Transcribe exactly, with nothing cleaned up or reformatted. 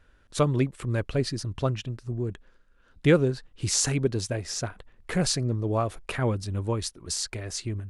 Some leaped from their places and plunged into the wood. The others he sabred as they sat, cursing them the while for cowards in a voice that was scarce human.